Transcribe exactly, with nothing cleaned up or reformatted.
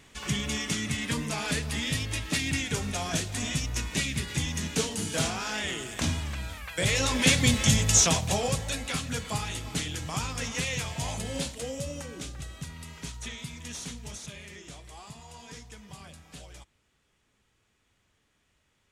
Bader med min guitar på den gamle vej mellem Mariager og Hobro. Til det sure sager var ikke mig.